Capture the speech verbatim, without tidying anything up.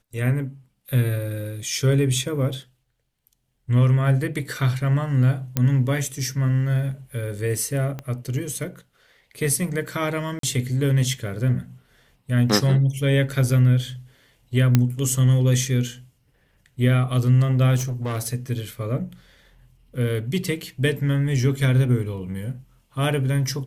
Yani eee, şöyle bir şey var. Normalde bir kahramanla onun baş düşmanını e, vs attırıyorsak kesinlikle kahraman bir şekilde öne çıkar, değil mi? Yani Hı hı. çoğunlukla ya kazanır, ya mutlu sona ulaşır, ya adından daha çok bahsettirir falan. E, bir tek Batman ve Joker'de böyle olmuyor. Harbiden çok